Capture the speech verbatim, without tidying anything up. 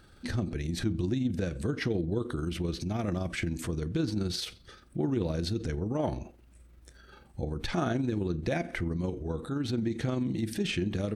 Companies who believed that virtual workers was not an option for their business will realize that they were wrong. Over time, they will adapt to remote workers and become efficient out